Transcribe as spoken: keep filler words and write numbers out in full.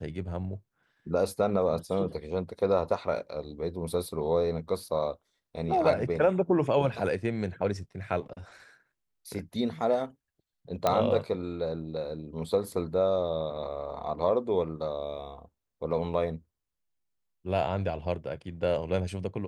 هيجيب همه. لا استنى بقى، بس استنى انت عشان انت كده هتحرق بقية المسلسل، وهو يعني القصة يعني لا لا، الكلام عجباني. ده كله في اول حلقتين من حوالي ستين حلقة. ستين حلقة؟ انت اه. عندك ال- ال- المسلسل ده على الهارد ولا ولا اونلاين؟ لا عندي على الهارد اكيد، ده اونلاين هشوف ده كله